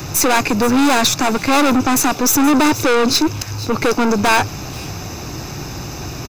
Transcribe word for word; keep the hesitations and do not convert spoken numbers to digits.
O aqui do riacho estava querendo passar por cima e batente, porque quando dá